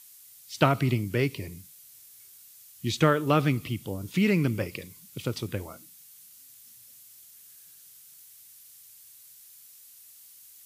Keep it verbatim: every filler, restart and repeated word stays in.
stop eating bacon. You start loving people and feeding them bacon, if that's what they want.